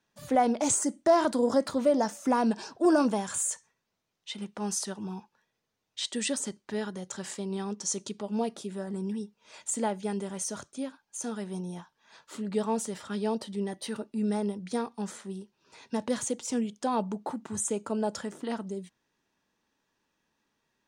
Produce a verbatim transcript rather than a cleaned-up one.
Flemme, est-ce perdre ou retrouver la flamme, ou l'inverse? Je le pense sûrement. J'ai toujours cette peur d'être fainéante, ce qui pour moi équivaut à la nuit. Cela vient de ressortir sans revenir. Fulgurance effrayante d'une nature humaine bien enfouie. Ma perception du temps a beaucoup poussé comme notre fleur de vie.